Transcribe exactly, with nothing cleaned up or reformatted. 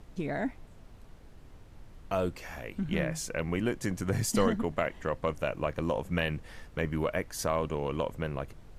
here. Okay, mm-hmm. yes, and we looked into the historical backdrop of that. Like, a lot of men maybe were exiled, or a lot of men like